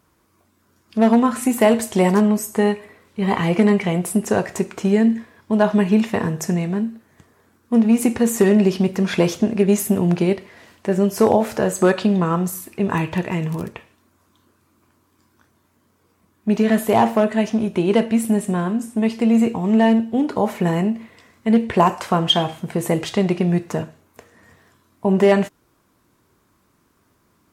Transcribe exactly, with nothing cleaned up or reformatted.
Warum auch sie selbst lernen musste, ihre eigenen Grenzen zu akzeptieren und auch mal Hilfe anzunehmen und wie sie persönlich mit dem schlechten Gewissen umgeht, das uns so oft als Working Moms im Alltag einholt. Mit ihrer sehr erfolgreichen Idee der Business Moms möchte Lisi online und offline eine Plattform schaffen für selbstständige Mütter, um deren